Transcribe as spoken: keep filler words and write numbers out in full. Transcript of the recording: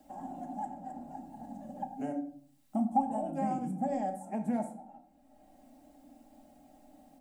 Yeah. Don't point that at me. Pull down his pants and just